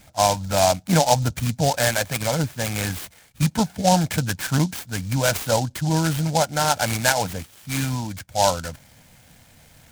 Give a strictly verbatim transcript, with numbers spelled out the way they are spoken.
of the, you know, of the people. And I think another thing is he performed to the troops, the U S O tours and whatnot. I mean, that was a huge part of